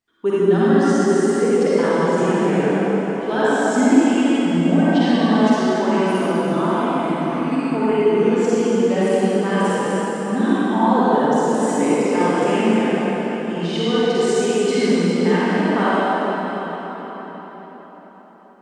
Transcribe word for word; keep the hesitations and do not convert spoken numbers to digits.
with numbers specific to Alexandria, plus syndicated and more generalized recordings of live and pre-recorded real estate investing classes, not all of them specific to Alexandria. Be sure to stay tuned at Hip Hop